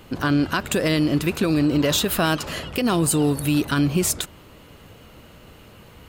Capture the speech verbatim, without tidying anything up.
An aktuellen Entwicklungen in der Schifffahrt genauso wie an Historie.